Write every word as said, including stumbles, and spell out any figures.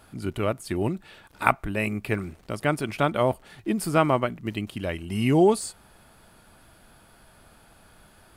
Situation ablenken. Das Ganze entstand auch in Zusammenarbeit mit den Kilai Leos.